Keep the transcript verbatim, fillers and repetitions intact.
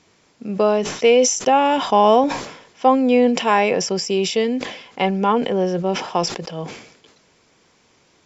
Bethesda Hall, Fong Yun Thai Association and Mount Elizabeth Hospital.